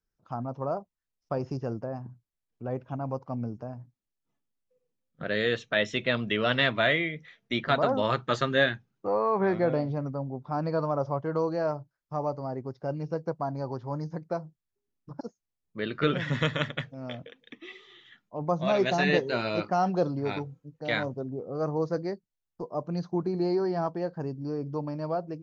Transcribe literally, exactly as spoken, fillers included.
खाना थोड़ा स्पाइसी चलता है, लाइट खाना बहुत कम मिलता है। अरे स्पाइसी के हम दीवाने हैं भाई, तीखा तो बस, बहुत पसंद है। तो फिर क्या हाँ। टेंशन है तुमको, खाने का तुम्हारा सॉर्टेड हो गया। हवा तुम्हारी कुछ कर नहीं सकता, पानी का कुछ हो नहीं सकता। बस। बिल्कुल। हाँ। और बस ना, और एक काम वैसे कर, एक अ, काम कर लियो हाँ। तू, एक काम क्या? और कर लियो अगर हो सके तो, अपनी स्कूटी ले आइयो यहाँ पे या खरीद लियो एक दो महीने बाद, लेकिन